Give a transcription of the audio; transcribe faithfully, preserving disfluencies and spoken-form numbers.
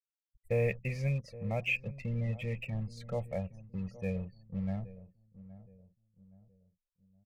There isn't much a teenager can scoff at these days, you know?